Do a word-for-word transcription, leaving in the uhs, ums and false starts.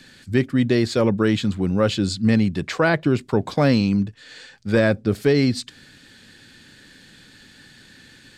Victory Day celebrations when Russia's many detractors proclaimed that the phase